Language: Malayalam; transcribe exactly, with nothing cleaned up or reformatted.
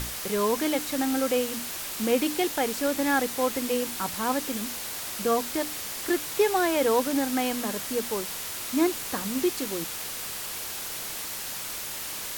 രോഗലക്ഷണങ്ങളുടെയും മെഡിക്കൽ പരിശോധനാ റിപ്പോർട്ടിന്റെയും അഭാവത്തിനും ഡോക്ടർ കൃത്യമായ രോഗനിർണയം നടത്തിയപ്പോൾ ഞാൻ സ്തംഭിച്ചുപോയി.